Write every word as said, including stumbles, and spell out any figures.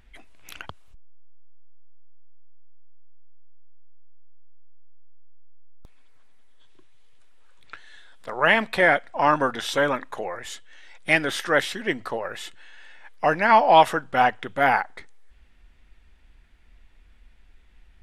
The Ramcat Armored Assailant course and the Stress Shooting course are now offered back to back.